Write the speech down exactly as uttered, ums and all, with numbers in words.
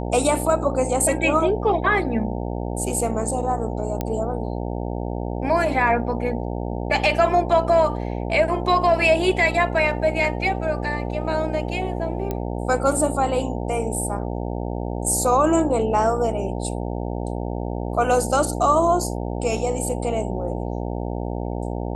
Ella fue porque ella se curó. veinticinco años. Sí, se me hace raro en pediatría, ¿verdad? Muy raro porque es como un poco, es un poco viejita ya para ir a pediatría, pero cada quien va donde quiere también. Fue con cefalea intensa, solo en el lado derecho, con los dos ojos que ella dice que le duele.